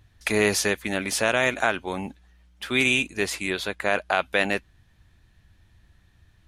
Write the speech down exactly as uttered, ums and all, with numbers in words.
que se finalizara el álbum, Tweedy decidió sacar a Bennett